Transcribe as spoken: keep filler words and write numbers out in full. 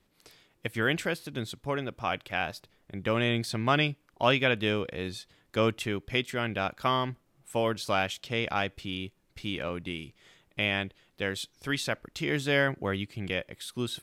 If you're interested in supporting the podcast and donating some money, all you got to do is go to patreon.com forward slash KIPPOD. And there's three separate tiers there where you can get exclusive